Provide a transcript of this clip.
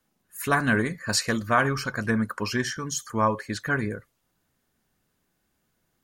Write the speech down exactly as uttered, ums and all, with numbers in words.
Flannery has held various academic positions throughout his career.